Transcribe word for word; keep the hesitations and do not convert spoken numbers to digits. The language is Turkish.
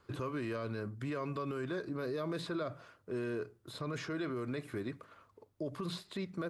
E, tabii yani bir yandan öyle. Ya mesela e, sana şöyle bir örnek vereyim. OpenStreetMap